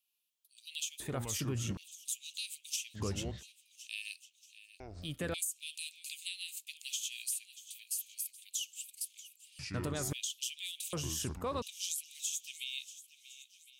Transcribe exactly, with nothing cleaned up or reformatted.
otwiera w trzy godziny. godzin. I teraz... Natomiast żeby ją szybko, no